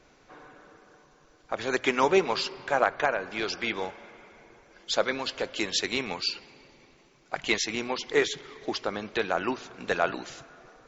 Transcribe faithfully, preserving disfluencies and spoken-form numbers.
A pesar de que no vemos cara a cara al Dios vivo, sabemos que a quien seguimos, a quien seguimos es justamente la luz de la luz,